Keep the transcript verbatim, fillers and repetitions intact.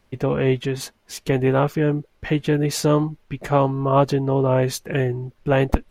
Middle Ages, Scandinavian paganism became marginalized and blended.